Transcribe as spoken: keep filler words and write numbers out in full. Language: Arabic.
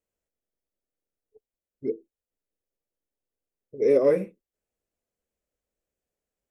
ال إيه آي.